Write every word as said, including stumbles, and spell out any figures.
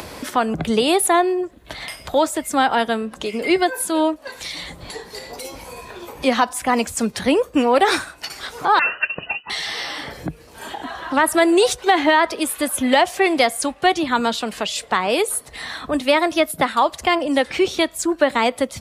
von Gläsern. Prostet mal eurem Gegenüber zu. Ihr habt gar nichts zum Trinken, oder? Ah. Was man nicht mehr hört, ist das Löffeln der Suppe, die haben wir schon verspeist. Und während jetzt der Hauptgang in der Küche zubereitet